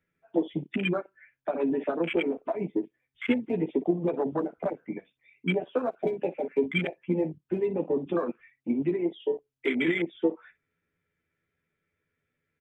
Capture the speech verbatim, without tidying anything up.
positivas para el desarrollo de los países, siempre que se cumpla con buenas prácticas. Y las zonas francas argentinas tienen pleno control, ingreso, egreso,